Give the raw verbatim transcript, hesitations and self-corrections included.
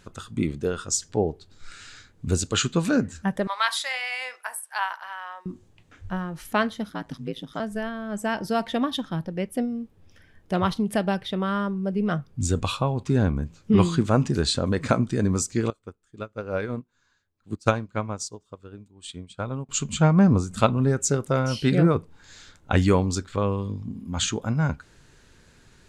התחביב, דרך הספורט, וזה פשוט עובד. אתה ממש, אז הפן שלך, התחביב שלך, זו ההגשמה שלך, אתה בעצם, אתה ממש נמצא בהגשמה מדהימה. זה בחר אותי האמת, לא כיוונתי לשם, הקמתי, אני מזכיר לך בתחילת הרעיון, קבוצה עם כמה עשרות חברים גרושים, שהיה לנו פשוט משעמם, אז התחלנו לייצר את הפעילויות. היום זה כבר משהו ענק.